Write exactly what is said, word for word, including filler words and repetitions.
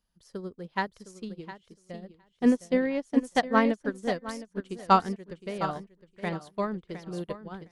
absolutely had to see you, she said, and the serious and set line of her lips, which he saw under the veil, transformed his mood at once.